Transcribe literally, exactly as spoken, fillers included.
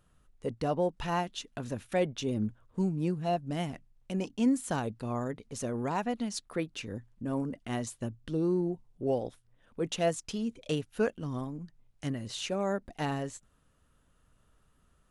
the double patch of the Fred Jim whom you have met. And the inside guard is a ravenous creature known as the blue wolf, which has teeth a foot long and as sharp as